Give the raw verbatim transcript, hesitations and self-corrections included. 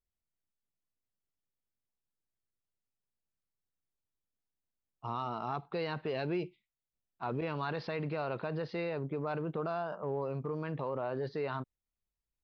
हाँ, आपके यहाँ पे अभी अभी हमारे साइड क्या हो रखा है, जैसे अब की बार भी थोड़ा वो इम्प्रूवमेंट हो रहा है, जैसे यहाँ